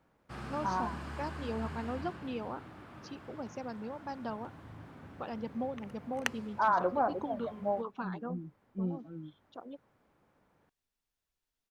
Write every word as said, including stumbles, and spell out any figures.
Nó À. xỏ cát nhiều hoặc là nó dốc nhiều á, chị cũng phải xem là nếu mà ban đầu á, gọi là, nhập môn à, nhập môn thì mình chỉ À, chọn đúng những rồi, cái đúng cung rồi, nhập đường môn. vừa Ừm, phải thôi. ừm, Đúng ừm, rồi, ừm. chọn những